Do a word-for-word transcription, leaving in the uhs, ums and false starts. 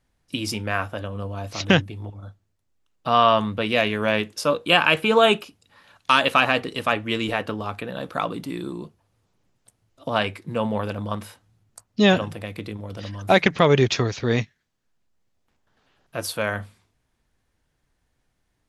Easy math. I don't know why I thought it would be more. Um, but yeah, you're right. So yeah, I feel like I, if I had to, if I really had to lock it in, I'd probably do like no more than a month. I Yeah, don't think I could do more than a month. I could probably do two or three. That's fair.